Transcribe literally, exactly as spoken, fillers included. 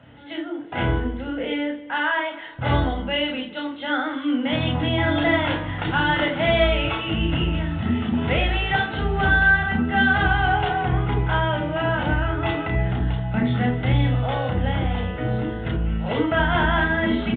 To listen to his eye. Come on, baby, don't you make me let out of hay. Baby, don't you wanna go? Oh, oh. Back to that same old place. Oh, my.